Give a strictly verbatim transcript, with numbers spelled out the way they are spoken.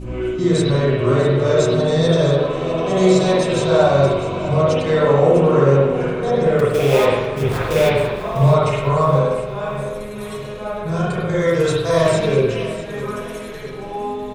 He has made a great investment in it, and he's exercised much care over it, and therefore expects much from it. Now compare this passage